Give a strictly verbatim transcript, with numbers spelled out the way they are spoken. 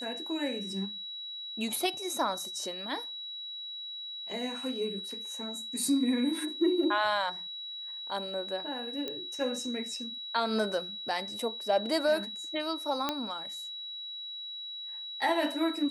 Artık oraya gideceğim. Yüksek lisans için mi? E, hayır, yüksek lisans düşünmüyorum. Ha, anladım. Sadece çalışmak için. Anladım. Bence çok güzel. Bir de work and Evet. travel falan var. Evet, work and